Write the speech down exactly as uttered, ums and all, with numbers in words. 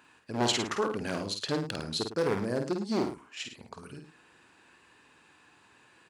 And Mister Torpenhow's ten times a better man than you, she concluded.